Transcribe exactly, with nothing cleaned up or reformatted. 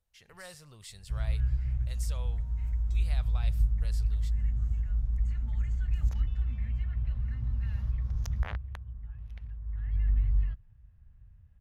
resolutions, right? And so we have life resolutions.